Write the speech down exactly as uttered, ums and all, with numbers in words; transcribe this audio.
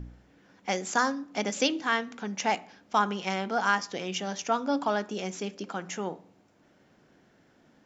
at some at the same time contract farming enable us to ensure stronger quality and safety control